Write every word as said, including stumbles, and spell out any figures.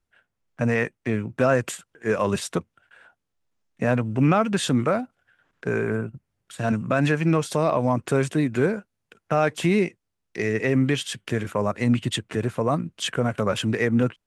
Hani e, gayet e, alıştım. Yani bunlar dışında e, yani bence Windows daha avantajlıydı. Ta ki e, M bir çipleri falan, M iki çipleri falan çıkana kadar. Şimdi M dört